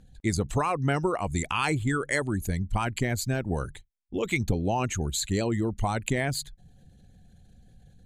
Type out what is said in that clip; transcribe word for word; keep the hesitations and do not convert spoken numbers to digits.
is a proud member of the I Hear Everything Podcast Network. Looking to launch or scale your podcast?